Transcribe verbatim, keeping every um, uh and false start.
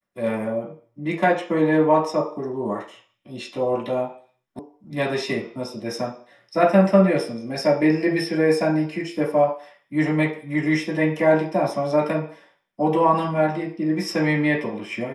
Eee, birkaç böyle WhatsApp grubu var. İşte, orada ya da şey, nasıl desem, zaten tanıyorsunuz. Mesela belli bir süre seninle iki üç defa yürümek yürüyüşte denk geldikten sonra zaten o doğanın verdiği etkili bir samimiyet oluşuyor.